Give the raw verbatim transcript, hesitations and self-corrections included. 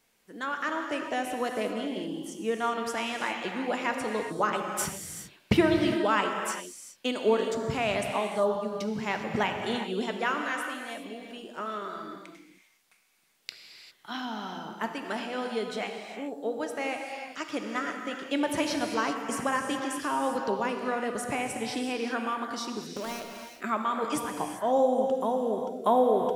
No, I don't think that's what that means. You know what I'm saying? Like, you would have to look white, purely white, in order to pass, although you do have a black in you. Have y'all not seen that movie? Um, oh, I think Mahalia Jackson, or what's that? I cannot think. Imitation of Life is what I think it's called, with the white girl that was passing and she hated her mama because she was black. And her mama, it's like an old, old, old